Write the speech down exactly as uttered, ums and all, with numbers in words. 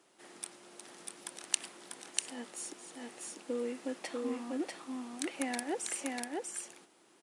That's that's Louis Vuitton, Louis Vuitton Paris, Paris.